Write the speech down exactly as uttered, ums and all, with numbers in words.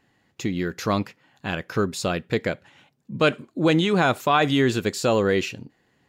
to your trunk at a curbside pickup. But when you have five years of acceleration,